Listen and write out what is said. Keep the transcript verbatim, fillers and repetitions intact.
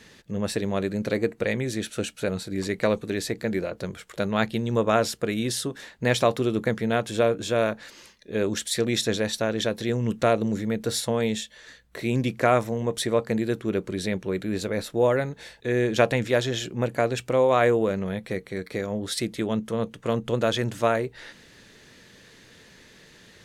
numa cerimónia de entrega de prémios, e as pessoas puseram-se a dizer que ela poderia ser candidata. Mas, portanto, não há aqui nenhuma base para isso. Nesta altura do campeonato, já, já uh, os especialistas desta área já teriam notado movimentações que indicavam uma possível candidatura. Por exemplo, a Elizabeth Warren uh, já tem viagens marcadas para o Iowa, não é? Que, que, que é o sítio onde, para onde toda a gente vai.